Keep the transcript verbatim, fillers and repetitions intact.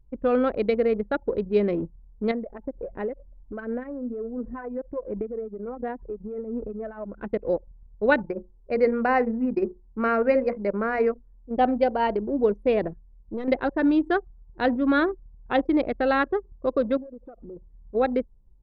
tolno e degré ji sappo e jeenayi ñande aset e alet ma nayi nde wul ha yetto e degré ji nogas e jeenayi e ñalawma aset o wadde eɗen mbawi wiide ma wel yahde maayo ngam jaɓade ɓuuɓol seeɗa ñande alkamisa aljuma altine e talata koko jogori toɓɓe wadde